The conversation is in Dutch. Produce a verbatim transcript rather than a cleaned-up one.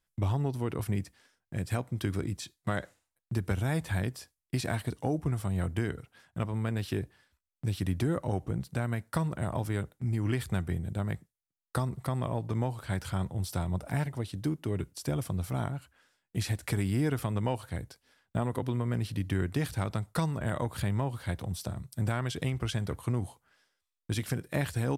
behandeld wordt of niet. Het helpt natuurlijk wel iets. Maar de bereidheid is eigenlijk het openen van jouw deur. En op het moment dat je, dat je die deur opent, daarmee kan er alweer nieuw licht naar binnen. Daarmee kan, kan er al de mogelijkheid gaan ontstaan. Want eigenlijk wat je doet door het stellen van de vraag, is het creëren van de mogelijkheid. Namelijk op het moment dat je die deur dicht houdt, dan kan er ook geen mogelijkheid ontstaan. En daarom is één procent ook genoeg. Dus ik vind het echt heel